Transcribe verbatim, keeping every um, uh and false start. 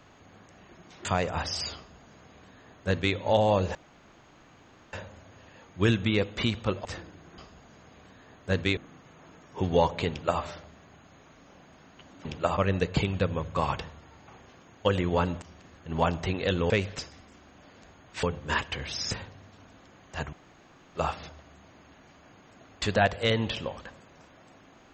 Try us, that we all will be a people that we who walk in love. In love. For in the kingdom of God, only one and one thing alone, faith, what matters, that love. To that end, Lord,